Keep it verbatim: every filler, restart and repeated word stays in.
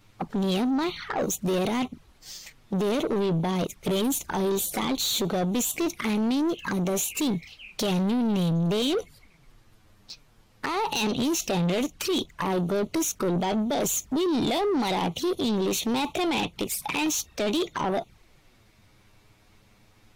Up near my house there are there we buy grains, oil, salt, sugar, biscuit and many other things. Can you name them? I am in standard three. I go to school by bus. We learn Marathi, English, mathematics and study our